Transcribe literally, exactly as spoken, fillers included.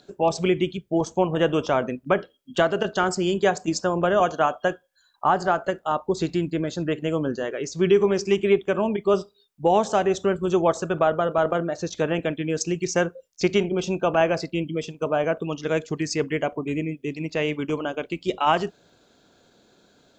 Possibility की postpone हो जाए दो चार दिन, बट ज़्यादातर चांस यही कि आज तीस नवंबर है और आज रात तक आज रात तक आपको सिटी इंटीमेशन देखने को मिल जाएगा। इस वीडियो को मैं इसलिए क्रिएट कर रहा हूँ बिकॉज बहुत सारे स्टूडेंट्स मुझे व्हाट्सएप पे बार बार बार बार मैसेज कर रहे हैं कंटिन्यूसली कि सर सिटी इंटीमेशन कब आएगा, सिटी इंटीमेशन कब आएगा। तो मुझे लगा एक छोटी सी अपडेट आपको दे देनी दे देनी चाहिए वीडियो बना करके कि आज